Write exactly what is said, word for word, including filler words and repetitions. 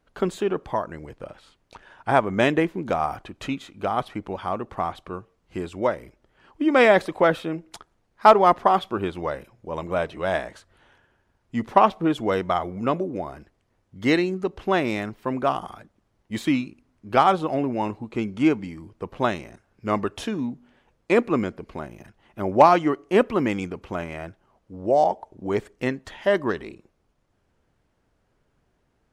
consider partnering with us. I have a mandate from God to teach God's people how to prosper his way. Well, you may ask the question, how do I prosper his way? Well, I'm glad you asked. You prosper his way by, number one, getting the plan from God. You see, God is the only one who can give you the plan. Number two, implement the plan. And while you're implementing the plan, walk with integrity.